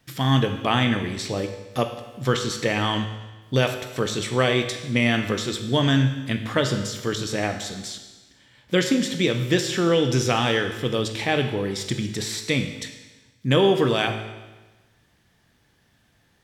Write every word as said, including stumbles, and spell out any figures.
fond of binaries like up versus down, left versus right, man versus woman, and presence versus absence. There seems to be a visceral desire for those categories to be distinct. No overlap.